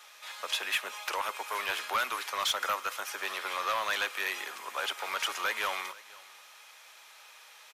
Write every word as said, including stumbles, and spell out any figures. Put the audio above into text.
Zaczęliśmy trochę popełniać błędów i ta nasza gra w defensywie nie wyglądała najlepiej, bodajże po meczu z Legią.